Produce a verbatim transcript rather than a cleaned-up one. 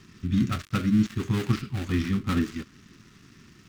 vit à Savigny-sur-Orge en région parisienne.